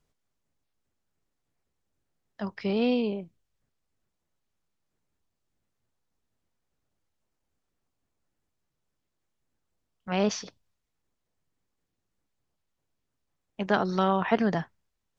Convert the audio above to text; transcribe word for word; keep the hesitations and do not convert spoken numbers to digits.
اوكي. ماشي. ايه ده، الله حلو ده.